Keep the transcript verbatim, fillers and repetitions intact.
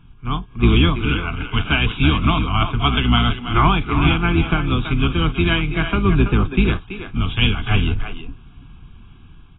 ¿No? Digo yo. La respuesta es sí o no, no hace falta que me hagas... No, es que estoy analizando, si no te los tiras en casa, ¿dónde te los tiras? No sé, en la calle.